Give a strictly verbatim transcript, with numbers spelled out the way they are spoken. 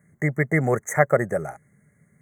ପିଟି ପିଟି ମୂର୍ଚ୍ଛା କରିଦେଲା।